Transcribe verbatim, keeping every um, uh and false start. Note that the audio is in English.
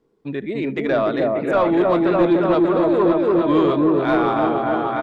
తిరిగి ఇంటికి రావాలి. సో ఊరు మొత్తం తిరిగినప్పుడు